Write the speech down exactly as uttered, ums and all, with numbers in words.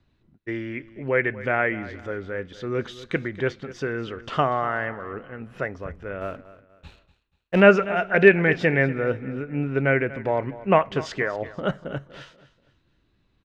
the weighted values of those edges. So this could be distances or time or and things like that. And as I, I did mention in the, the the note at the bottom, not to scale.